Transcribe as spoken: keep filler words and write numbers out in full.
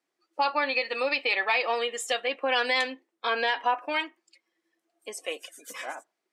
Popcorn you get at the movie theater, right? Only the stuff they put on them, on that popcorn, is fake. It's crap.